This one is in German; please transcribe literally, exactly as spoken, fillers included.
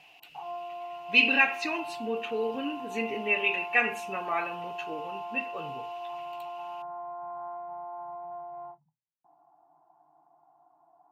Vibrationsmotoren sind in der Regel ganz normale Motoren mit Unwucht.